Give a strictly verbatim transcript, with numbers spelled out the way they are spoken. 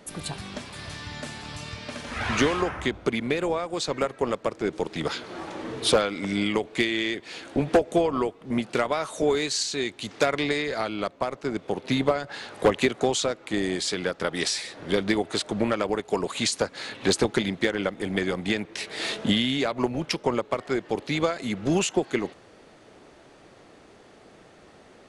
Escucha. Yo lo que primero hago es hablar con la parte deportiva. O sea, lo que un poco lo, mi trabajo es eh, quitarle a la parte deportiva cualquier cosa que se le atraviese. Ya digo que es como una labor ecologista, les tengo que limpiar el, el medio ambiente. Y hablo mucho con la parte deportiva y busco que lo